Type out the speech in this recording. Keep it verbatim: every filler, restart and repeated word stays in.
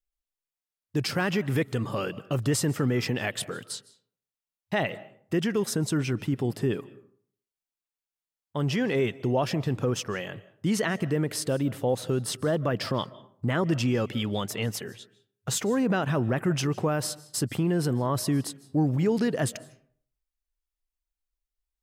The tragic victimhood of disinformation experts. Hey, digital censors are people too. On June eighth, the Washington Post ran, "These academics studied falsehoods spread by Trump. Now the G O P wants answers." A story about how records requests, subpoenas, and lawsuits were wielded as